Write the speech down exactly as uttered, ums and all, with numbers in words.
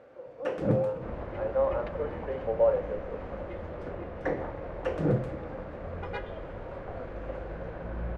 I know I'm currently playing Mobile Legends.